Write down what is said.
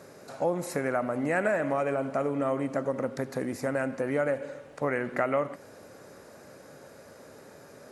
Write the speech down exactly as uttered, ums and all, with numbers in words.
once de la mañana. Hemos adelantado una horita con respecto a ediciones anteriores por el calor.